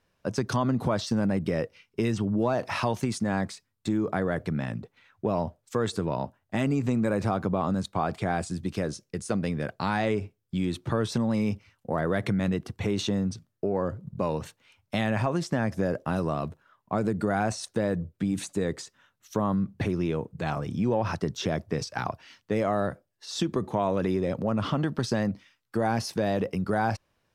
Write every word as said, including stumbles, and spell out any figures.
That's a common question that I get is what healthy snacks do I recommend? Well, first of all, anything that I talk about on this podcast is because it's something that I use personally, or I recommend it to patients, or both. And a healthy snack that I love are the grass-fed beef sticks from Paleo Valley. You all have to check this out. They are super quality. They have one hundred percent grass-fed and grass